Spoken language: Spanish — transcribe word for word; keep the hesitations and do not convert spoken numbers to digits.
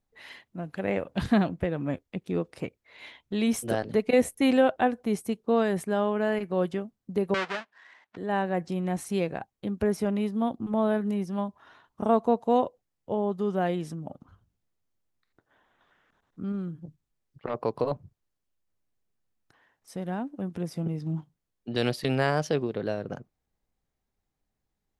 No creo, pero me equivoqué. Listo. Dale. ¿De qué estilo artístico es la obra de Goyo, de Goya, La gallina ciega? ¿Impresionismo, modernismo, rococó o dudaísmo? Mm, Rococó. ¿será o impresionismo? Yo no estoy nada seguro, la verdad.